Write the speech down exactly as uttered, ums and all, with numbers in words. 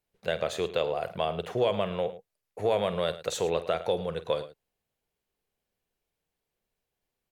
teidän kanssa jutellaan. Et mä oon nyt huomannut, huomannut että sulla tämä kommunikointi